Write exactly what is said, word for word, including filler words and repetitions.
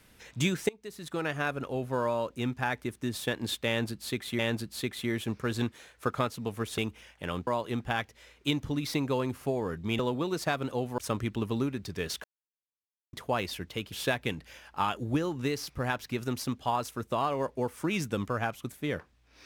Do you think this is going to have an overall impact if this sentence stands at six years, stands at six years in prison for Constable Versing, an overall impact in policing going forward? Meanwhile, will this have an overall, some people have alluded to this, twice or take a second. Uh, will this perhaps give them some pause for thought or, or freeze them perhaps with fear?